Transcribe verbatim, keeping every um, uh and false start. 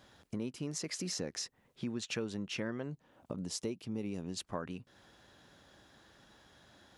In eighteen sixty-six, he was chosen chairman of the state committee of his party.